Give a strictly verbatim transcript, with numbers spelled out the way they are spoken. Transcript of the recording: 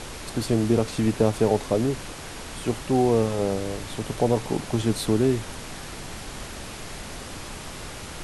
parce que c'est une belle activité à faire entre amis, surtout, euh, surtout pendant le cou- coucher de soleil.